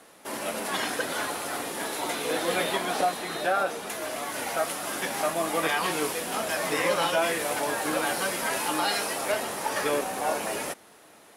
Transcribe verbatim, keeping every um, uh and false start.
They're gonna give you something just. Some, someone gonna kill you. You're gonna die about you. So,